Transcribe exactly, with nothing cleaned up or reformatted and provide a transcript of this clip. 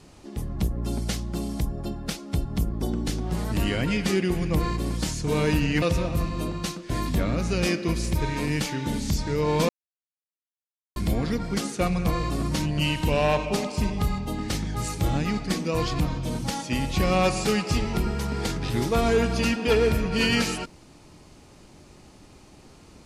Я не верю вновь в свои глаза, я за эту встречу все. Может быть, со мной не по пути, знаю, ты должна сейчас уйти. Желаю тебе из...